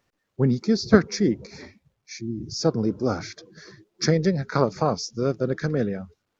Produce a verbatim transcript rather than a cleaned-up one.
When he kissed her cheek, she suddenly blushed, changing her color faster than a camellia.